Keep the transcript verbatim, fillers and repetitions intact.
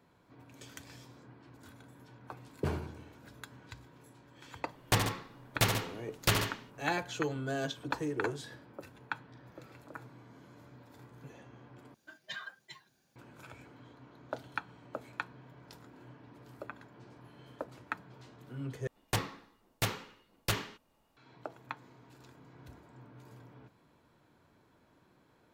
Alright, actual mashed potatoes. Okay.